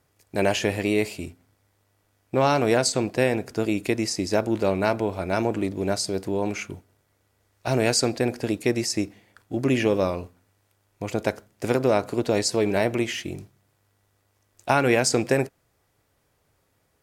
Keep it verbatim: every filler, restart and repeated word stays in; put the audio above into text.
na naše hriechy. No áno, ja som ten, ktorý kedysi zabúdal na Boha, na modlitbu, na svätú omšu. Áno, ja som ten, ktorý kedysi ubližoval, možno tak tvrdo a kruto aj svojim najbližším. Áno, ja som ten,